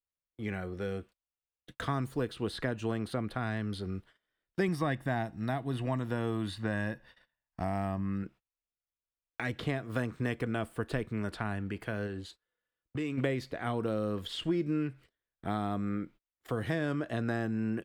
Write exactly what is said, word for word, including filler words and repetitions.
you know, the conflicts with scheduling sometimes and things like that. And that was one of those that um, I can't thank Nick enough for taking the time, because being based out of Sweden, um, for him, and then